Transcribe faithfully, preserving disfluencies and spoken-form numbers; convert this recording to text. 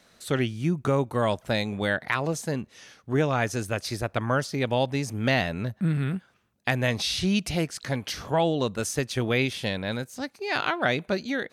sort of you go girl thing where Allison realizes that she's at the mercy of all these men. Mm-hmm. And then she takes control of the situation. And it's like, yeah, all right. But you're